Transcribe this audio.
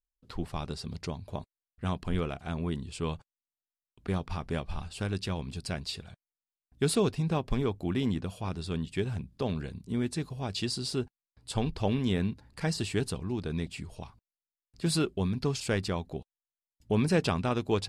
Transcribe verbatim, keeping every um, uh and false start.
突发的什么状况，然后朋友来安慰你说不要怕不要怕，摔了跤我们就站起来。有时候我听到朋友鼓励你的话的时候，你觉得很动人，因为这个话其实是从童年开始学走路的那句话，就是我们都摔跤过，我们在长大的过程